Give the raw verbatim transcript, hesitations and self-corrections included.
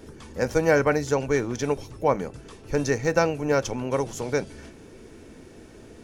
앤서니 알바니지 정부의 의지는 확고하며 현재 해당 분야 전문가로 구성된